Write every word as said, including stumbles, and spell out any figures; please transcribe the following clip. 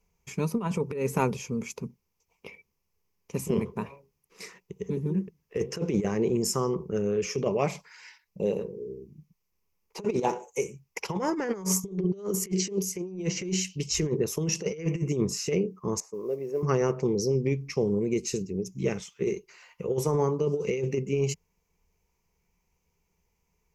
düşünüyorsun? Ben çok bireysel düşünmüştüm. Hı. Kesinlikle. Hı hı. E, tabii yani insan e, şu da var. E, tabii ya e, tamamen aslında burada seçim senin yaşayış biçiminde. Sonuçta ev dediğimiz şey aslında bizim hayatımızın büyük çoğunluğunu geçirdiğimiz bir yer. E, e, o zaman da bu ev dediğin